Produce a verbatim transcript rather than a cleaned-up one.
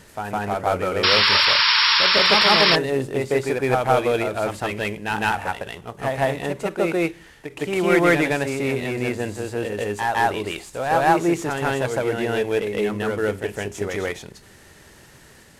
find, find the probability of relationship. But the, the complement is, is basically the probability of something not, not happening. Okay? Okay? And typically, the key word you're going to see in these instances is at least. So at least is telling us that we're dealing with a number of different situations.